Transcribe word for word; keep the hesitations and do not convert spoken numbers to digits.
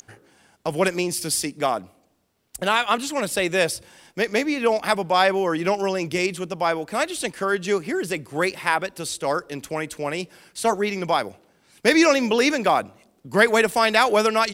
of what it means to seek God. And I, I just want to say this. Maybe you don't have a Bible or you don't really engage with the Bible. Can I just encourage you? Here is a great habit to start in twenty twenty. Start reading the Bible. Maybe you don't even believe in God. Great way to find out whether or not